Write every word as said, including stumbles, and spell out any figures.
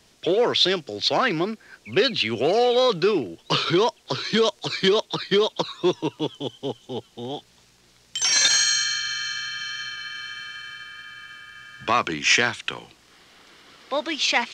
Poor simple Simon bids you all adieu. Bobby Shafto. Bobby Shafto.